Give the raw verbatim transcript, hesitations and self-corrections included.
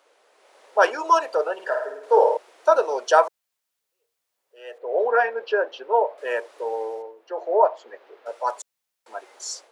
まあ、ユーモアリとは何かというと、ただの Java、えーと、オンラインのジャッジの、えーと、情報を集めて、集まります。